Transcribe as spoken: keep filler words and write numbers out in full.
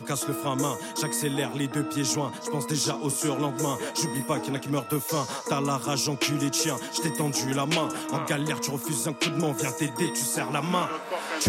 casse le frein à main, j'accélère les deux pieds joints. Je pense déjà au surlendemain. J'oublie pas qu'il y en a qui meurent de faim. T'as la rage, enculé de chien. Je t'ai tendu la main. En galère, tu refuses un coup de main. Viens t'aider, tu serres la main. Tu